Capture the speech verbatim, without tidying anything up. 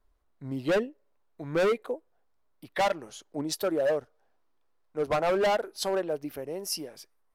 Miguel, un médico, y Carlos, un historiador. Nos van a hablar sobre las diferencias